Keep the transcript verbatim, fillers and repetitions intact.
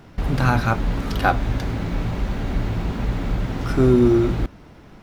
คุณตาครับครับคือ